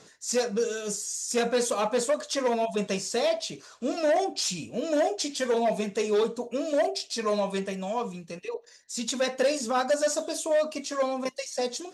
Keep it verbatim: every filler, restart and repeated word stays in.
Se, se a pessoa, a pessoa que tirou noventa e sete, um monte, um monte tirou noventa e oito, um monte tirou noventa e nove, entendeu? Se tiver três vagas, essa pessoa que tirou noventa e sete não